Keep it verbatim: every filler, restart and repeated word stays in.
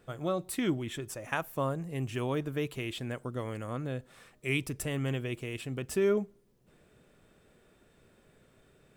Well, two, we should say. Have fun. Enjoy the vacation that we're going on, the eight to ten minute vacation. But two,